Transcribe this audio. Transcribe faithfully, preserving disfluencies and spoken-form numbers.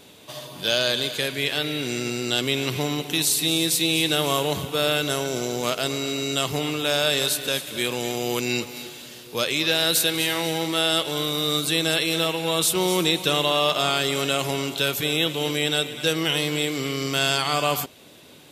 ذلك بأن منهم قسيسين ورهبانا وأنهم لا يستكبرون وإذا سمعوا ما أنزل إلى الرسول ترى أعينهم تفيض من الدمع مما عرفوا